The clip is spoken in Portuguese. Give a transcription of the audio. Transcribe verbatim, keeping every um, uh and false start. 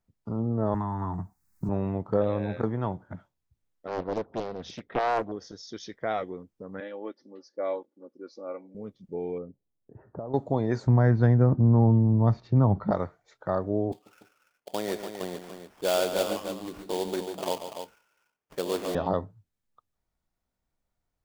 Não, não, não. Não, nunca, nunca vi não, cara. Ah, vale a pena. Chicago, você assistiu Chicago? Também é outro musical com uma trilha sonora muito boa. Chicago eu conheço, mas ainda não, não assisti não, cara. Chicago conheço, conheço. Já, já vi vídeo sobre e tal. Elogiar. já